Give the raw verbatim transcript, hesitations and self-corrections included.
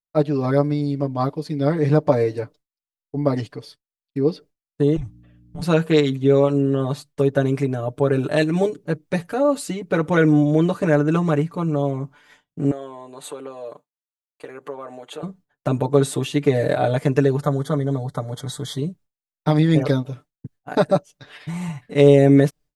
ayudar a mi mamá a cocinar es la paella con mariscos. ¿Y vos? Sí. Vos sabes que yo no estoy tan inclinado por el, el mundo, el pescado sí, pero por el mundo general de los mariscos no, no, no suelo querer probar mucho. Tampoco el sushi, que a la gente le gusta mucho, a mí no me gusta mucho el sushi. A mí me Pero, encanta. ah, eh, me